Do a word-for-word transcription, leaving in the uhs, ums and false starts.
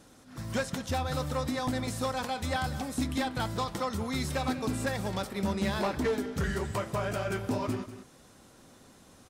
Yo escuchaba el otro día una emisora radial, un psiquiatra, doctor Luis, daba consejo matrimonial. Marqué trio para parar el foro.